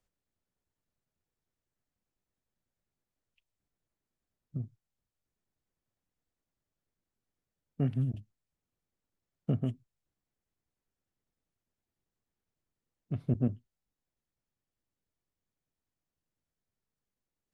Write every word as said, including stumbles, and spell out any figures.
Mm, ujú, ujú, ujú.